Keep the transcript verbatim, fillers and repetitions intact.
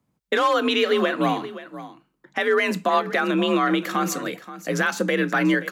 It all immediately went wrong. Heavy rains bogged down the Ming army constantly, exacerbated by near